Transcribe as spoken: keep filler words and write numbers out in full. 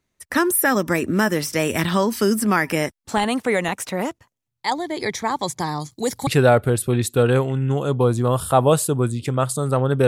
Come celebrate Mother's Day at Whole Foods Market. Planning for your next trip? Elevate your travel style with که در پرسپولیس داره اون نوع بازی و اون خواص بازی که مخصوصا زمان